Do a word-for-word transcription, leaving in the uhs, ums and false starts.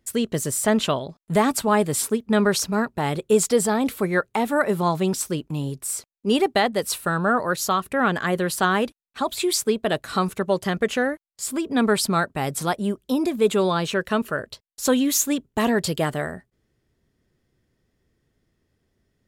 Sleep is essential. That's why the Sleep Number Smart Bed is designed for your ever-evolving sleep needs. Need a bed that's firmer or softer on either side? Helps you sleep at a comfortable temperature? Sleep Number Smart Beds let you individualize your comfort, so you sleep better together.